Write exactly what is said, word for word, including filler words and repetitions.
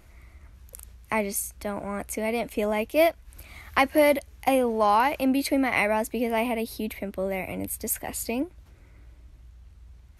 I just don't want to. I didn't feel like it. I put a lot in between my eyebrows because I had a huge pimple there and it's disgusting.